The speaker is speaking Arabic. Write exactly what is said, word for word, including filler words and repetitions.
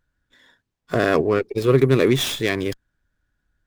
آه وبالنسبة لي الجبنة القريش يعني